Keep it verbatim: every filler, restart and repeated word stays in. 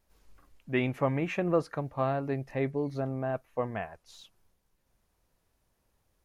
The information was compiled in tables and map formats.